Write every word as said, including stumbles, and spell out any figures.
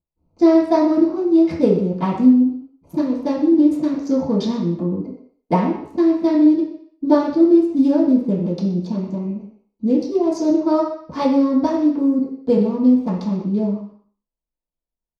در زمانهای خیلی قدیم سرزمین سبز و خرم بود. در سرزمین مردم زیادی زندگی می‌کردند. یکی از آنها پیامبری بود به نام زکریا.